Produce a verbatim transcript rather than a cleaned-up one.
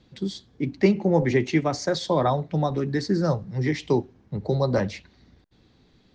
e tem como objetivo assessorar um tomador de decisão, um gestor, um comandante.